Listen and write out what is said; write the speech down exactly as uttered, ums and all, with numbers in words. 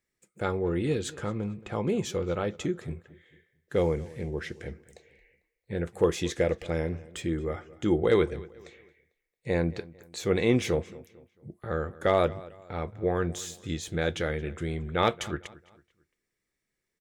found where he is, come and tell me so that I too can go and, and worship him. And of course, he's got a plan to uh, do away with him. And so an angel, or God, uh, warns these magi in a dream not to return.